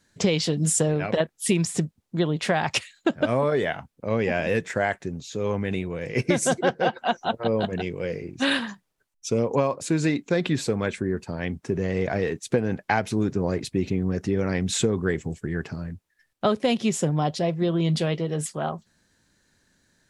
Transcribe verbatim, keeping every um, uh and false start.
So yep. that seems to really track. oh yeah. Oh yeah. It tracked in so many ways. so many ways. So, well, Susie, thank you so much for your time today. I, it's been an absolute delight speaking with you, and I am so grateful for your time. Oh, thank you so much. I've really enjoyed it as well.